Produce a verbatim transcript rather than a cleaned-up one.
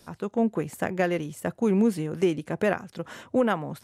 con questa gallerista, a cui il museo dedica peraltro una mostra